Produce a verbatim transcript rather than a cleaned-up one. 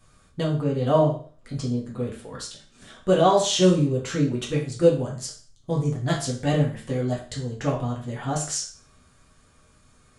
No good at all, continued the great forester. But I'll show you a tree which bears good ones. Only the nuts are better if they're left till they drop out of their husks.